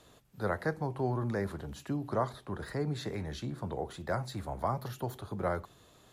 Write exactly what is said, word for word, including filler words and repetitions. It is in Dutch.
De raketmotoren leverden stuwkracht door de chemische energie van de oxidatie van waterstof te gebruiken.